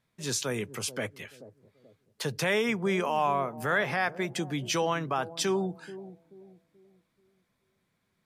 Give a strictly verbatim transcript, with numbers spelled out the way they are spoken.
legislative perspective. Today, we are very happy to be joined by two